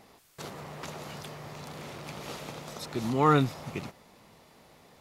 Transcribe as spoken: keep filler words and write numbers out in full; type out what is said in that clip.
Good morning. Good